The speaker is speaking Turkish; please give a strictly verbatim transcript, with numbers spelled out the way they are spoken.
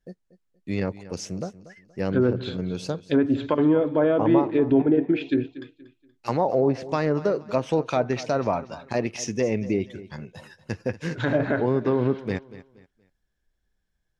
Dünya Kupası'nda. Yanlış Evet. hatırlamıyorsam. Evet, İspanya bayağı bir Ama e, domine etmişti. ama o İspanya'da da Gasol kardeşler vardı. Her ikisi de N B A kökenli. Onu da unutmayalım.